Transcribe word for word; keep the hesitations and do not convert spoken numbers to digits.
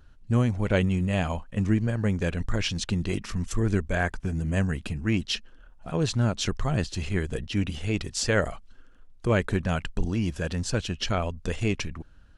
Knowing what I knew now, and remembering that impressions can date from further back than the memory can reach, I was not surprised to hear that Judy hated Sarah, though I could not believe that in such a child the hatred